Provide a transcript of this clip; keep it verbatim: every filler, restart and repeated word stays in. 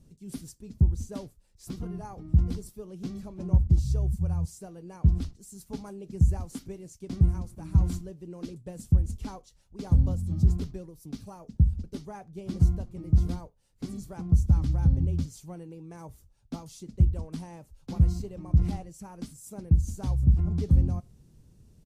It used to speak for itself, just put it out. Niggas feel like he coming off the shelf without selling out. This is for my niggas out spitting, skipping house to house, living on their best friend's couch. We out busting just to build up some clout, but the rap game is stuck in a drought. Cause these rappers stop rapping, they just running their mouth about shit they don't have. While that shit in my pad is hot as the sun in the south. I'm giving all